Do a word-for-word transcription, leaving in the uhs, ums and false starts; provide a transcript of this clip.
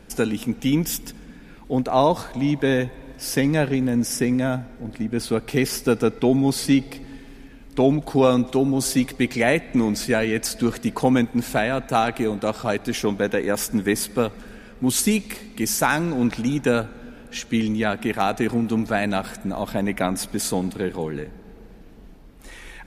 priesterlichen Dienst und auch, liebe Sängerinnen, Sänger und liebes Orchester der Dommusik, Domchor und Dommusik begleiten uns ja jetzt durch die kommenden Feiertage und auch heute schon bei der ersten Vesper. Musik, Gesang und Lieder spielen ja gerade rund um Weihnachten auch eine ganz besondere Rolle.